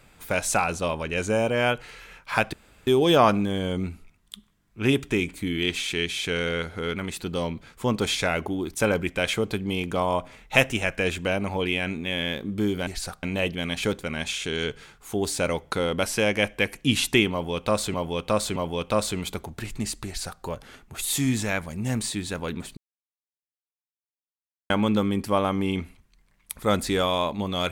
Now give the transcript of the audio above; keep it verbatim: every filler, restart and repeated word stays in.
fel százzal vagy ezerrel, hát ő olyan ö, léptékű és, és ö, nem is tudom, fontosságú celebritás volt, hogy még a heti hetesben, ahol ilyen ö, bőven negyvenes, ötvenes ö, fószerok ö, beszélgettek, is téma volt az, hogy ma volt az, hogy ma volt az, hogy most akkor Britney Spears akkor most szűze, vagy nem szűze, vagy most mondom, mint valami francia monarchia